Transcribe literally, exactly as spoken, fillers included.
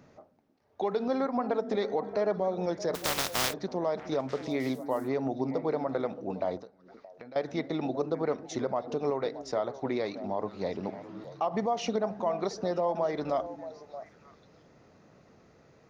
കൊടുങ്ങല്ലൂർ മണ്ഡലത്തിലെ ഒട്ടേറെ ഭാഗങ്ങൾ ചേർത്താണ് ആയിരത്തി തൊള്ളായിരത്തി അമ്പത്തി ഏഴിൽ പഴയ മുകുന്ദപുരം മണ്ഡലം ഉണ്ടായത്. രണ്ടായിരത്തി എട്ടിൽ മുകുന്ദപുരം ചില മാറ്റങ്ങളോടെ ചാലക്കുടിയായി മാറുകയായിരുന്നു. അഭിഭാഷകനും കോൺഗ്രസ് നേതാവുമായിരുന്ന